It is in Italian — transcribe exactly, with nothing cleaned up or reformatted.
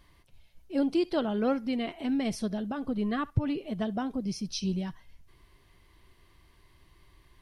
È un titolo all'ordine emesso dal Banco di Napoli e dal Banco di Sicilia.